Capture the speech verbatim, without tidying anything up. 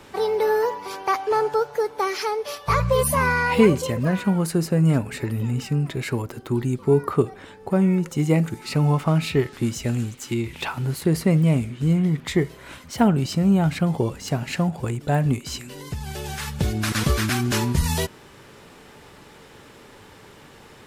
嘿，简单生活碎碎念，我是林林星，这是我的独立播客，关于极简主义生活方式、旅行以及日常的碎碎念语音日志，像旅行一样生活，像生活一般旅行。